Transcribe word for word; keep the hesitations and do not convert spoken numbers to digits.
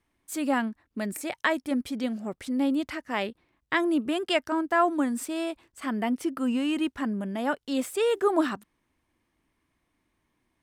सिगां मोनसे आइटेम फिदिंहरफिन्नायनि थाखाय आंनि बेंक एकाउन्टाव मोनसे सानदांथि गैयै रिफान्ड मोन्नायाव एसे गोमोहाब।